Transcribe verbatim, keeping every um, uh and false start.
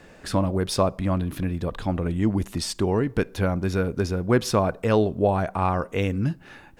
It's on our website, beyond infinity dot com dot a u, with this story. But um, there's a there's a website, L Y R N,